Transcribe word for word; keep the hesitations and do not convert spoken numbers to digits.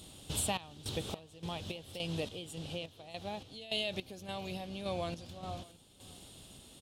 sounds, because it might be a thing that isn't here forever. Yeah, yeah, because now we have newer ones as well.